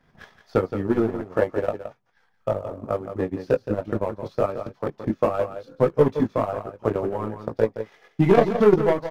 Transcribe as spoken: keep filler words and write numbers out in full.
So if you really want to crank it up, um, I would maybe set the master voxel size to zero point two five, zero point zero two five, or zero point zero one or something. You can also play with the voxel